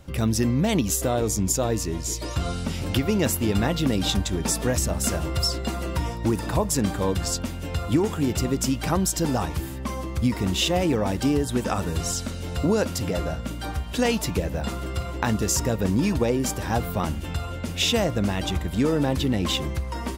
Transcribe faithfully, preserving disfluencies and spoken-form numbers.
comes in many styles and sizes, giving us the imagination to express ourselves. With Cogs and Cogs, your creativity comes to life. You can share your ideas with others, work together, play together, and discover new ways to have fun. Share the magic of your imagination.